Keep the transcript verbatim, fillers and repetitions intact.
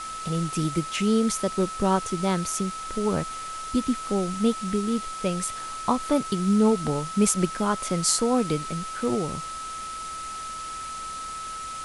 And indeed, the dreams that were brought to them seemed poor, pitiful, make-believe things, often ignoble, misbegotten, sordid, and cruel.